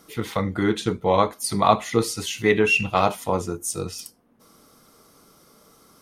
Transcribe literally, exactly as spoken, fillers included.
von Göteborg zum Abschluss des schwedischen Ratsvorsitzes.